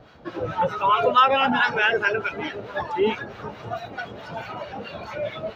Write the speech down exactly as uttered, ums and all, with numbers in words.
ठीक।